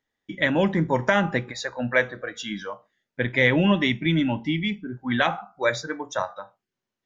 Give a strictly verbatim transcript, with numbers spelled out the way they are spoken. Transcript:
È molto importante che sia completo e preciso, perché è uno dei primi motivi per cui l'app può essere bocciata.